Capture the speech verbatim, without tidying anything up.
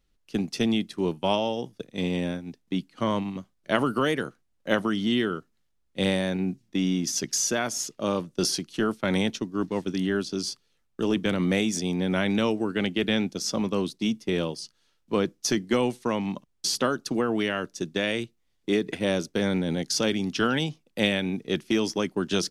continue to evolve and become ever greater every year. And the success of the Secure Financial Group over the years has really been amazing. And I know we're going to get into some of those details, but to go from start to where we are today, it has been an exciting journey, and it feels like we're just